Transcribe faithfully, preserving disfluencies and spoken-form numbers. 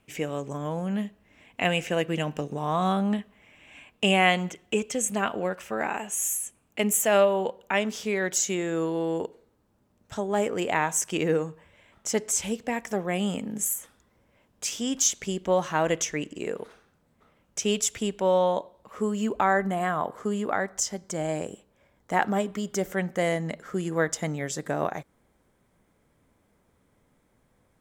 We feel alone and we feel like we don't belong, and it does not work for us. And so I'm here to politely ask you to take back the reins. Teach people how to treat you. Teach people who you are now, who you are today. That might be different than who you were ten years ago. I